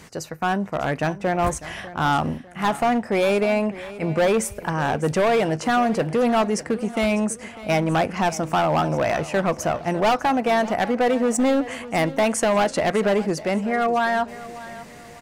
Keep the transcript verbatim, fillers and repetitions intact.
just for fun, for our junk journals. Um, have fun creating, embrace uh, the joy and the challenge of doing all these kooky things, and you might have some fun along the way. I sure hope so. And welcome again to everybody who's new, and thanks so much to everybody who's been here a while.